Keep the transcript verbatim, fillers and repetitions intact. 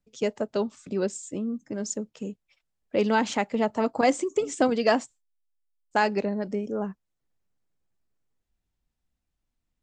que ia estar tão frio assim, que não sei o quê. Pra ele não achar que eu já tava com essa intenção de gastar a grana dele lá.